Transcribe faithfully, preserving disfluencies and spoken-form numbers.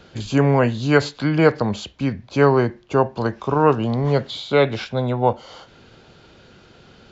Зимой ест, летом спит, делает теплой крови нет, сядешь на него